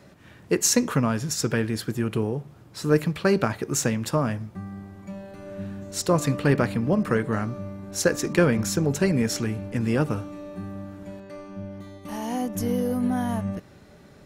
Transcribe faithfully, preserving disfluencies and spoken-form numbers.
It synchronises Sibelius with your D A W so they can play back at the same time. Starting playback in one program sets it going simultaneously in the other. I do my